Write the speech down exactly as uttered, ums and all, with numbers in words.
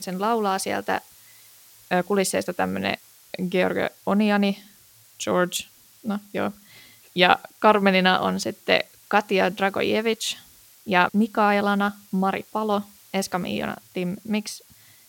sen laulaa sieltä kulisseista tämmöinen George Oniani, George, no joo. Ja Carmenina on sitten Katja Dragojevich ja Mikaelana Mari Palo, Eskamiiona Tim Mix